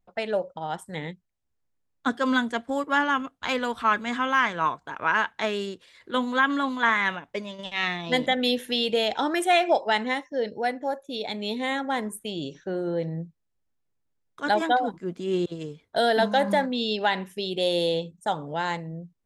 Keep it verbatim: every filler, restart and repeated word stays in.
ไปโลคอสนะเออกำลังจะพูดว่าเราไอโลคอร์สไม่เท่าไหร่หรอกแต่ว่าไอโรงล่ำโรงแรมอะเป็นยังไงมันจะมีฟรีเดย์อ๋อไม่ใช่หกวันห้าคืนอ้วนโทษทีอันนี้ห้าวันสี่คืนก็แล้วก็ยังถูกอยู่ดีเออแล้วก็อืมจะมีวันฟรีเดย์สองวัน